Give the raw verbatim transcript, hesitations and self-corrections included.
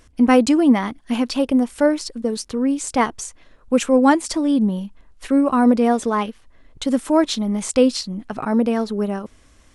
And by doing that, I have taken the first of those three steps which were once to lead me, through Armadale's life, to the fortune and the station of Armadale's widow.